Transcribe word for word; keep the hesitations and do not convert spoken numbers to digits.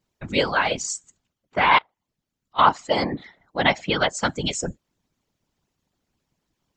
realized that often when I feel that something is a